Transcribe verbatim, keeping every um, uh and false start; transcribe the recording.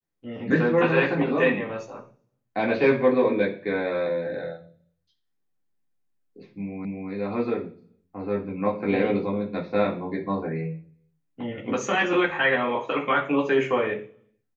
مم. انت ميسي انت برضه نفس شايف مين تاني النظام. مثلا؟ انا شايف برضه اقول لك آه، اسمه ايه ده، هازارد. هازارد من اكتر اللعيبه اللي مم. ظلمت نفسها من وجهه نظري يعني. مم. بس انا عايز اقول لك حاجه، انا مختلف معاك في النقطه دي شويه.